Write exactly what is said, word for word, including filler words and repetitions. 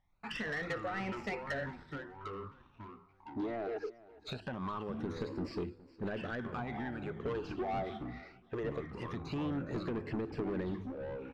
Under Brian Fichter. Yeah, it's just been a model of consistency. And I, I, I agree with your points why. I mean, if a, if a team is going to commit to winning,